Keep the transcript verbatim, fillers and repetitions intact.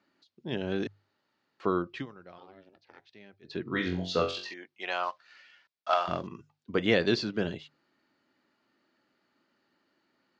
You know, for two hundred dollars and a tax stamp, it's a reasonable substitute, you know. Um, but yeah, this has been a